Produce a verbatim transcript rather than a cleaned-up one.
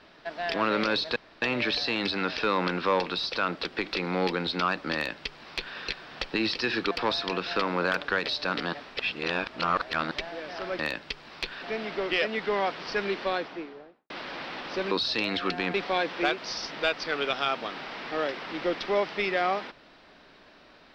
One of the most dangerous scenes in the film involved a stunt depicting Morgan's nightmare. These difficult possible to film without great stuntmen. Yeah, no, gun. Yeah. Then you go. Yeah. Then you go off seventy-five feet, right? seventy scenes would be seventy-five feet. That's that's gonna be the hard one. All right, you go twelve feet out.